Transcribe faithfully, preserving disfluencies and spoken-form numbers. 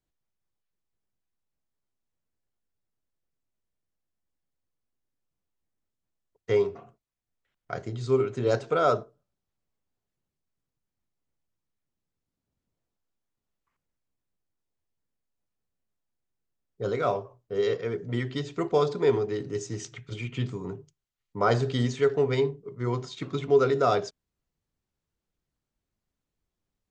Tem. Aí tem tesouro direto pra. É legal. É, é meio que esse propósito mesmo de- desses tipos de título, né? Mais do que isso, já convém ver outros tipos de modalidades.